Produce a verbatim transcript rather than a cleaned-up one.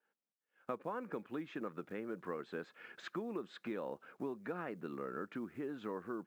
Upon completion of the payment process, School of Skill will guide the learner to his or her